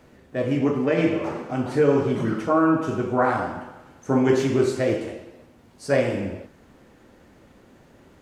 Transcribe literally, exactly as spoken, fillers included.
that he would labor until he returned to the ground from which he was taken, saying,